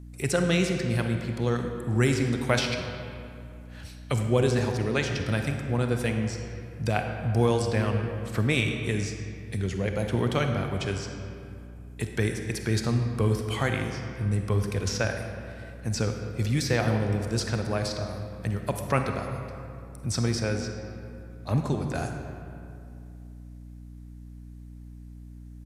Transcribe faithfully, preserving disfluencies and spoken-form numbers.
It's amazing to me how many people are raising the question of what is a healthy relationship. And I think one of the things that boils down for me is, it goes right back to what we're talking about, which is it based, it's based on both parties and they both get a say. And so if you say, I want to live this kind of lifestyle, and you're upfront about it, and somebody says, I'm cool with that,